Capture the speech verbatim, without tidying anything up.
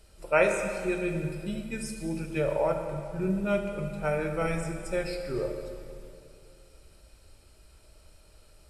Dreißigjährigen Krieges wurde der Ort geplündert und teilweise zerstört.